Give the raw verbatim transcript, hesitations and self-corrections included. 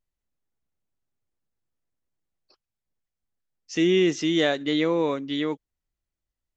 Sí, sí, ya, ya llevo, ya llevo